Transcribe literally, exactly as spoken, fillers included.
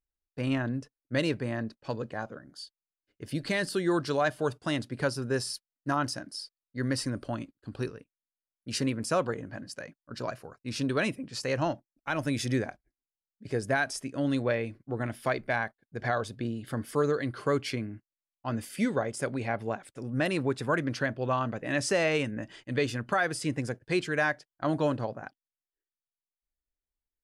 banned, many have banned public gatherings. If you cancel your July fourth plans because of this nonsense, you're missing the point completely. You shouldn't even celebrate Independence Day or July fourth. You shouldn't do anything. Just stay at home. I don't think you should do that, because that's the only way we're going to fight back the powers that be from further encroaching on the few rights that we have left, many of which have already been trampled on by the N S A and the invasion of privacy and things like the Patriot Act. I won't go into all that.